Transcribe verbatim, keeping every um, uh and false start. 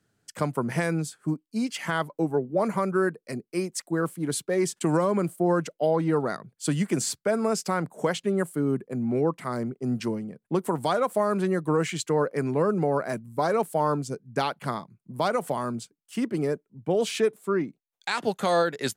come from hens who each have over one hundred eight square feet of space to roam and forage all year round. So you can spend less time questioning your food and more time enjoying it. Look for Vital Farms in your grocery store and learn more at vital farms dot com. Vital Farms, keeping it bullshit free. Apple Card is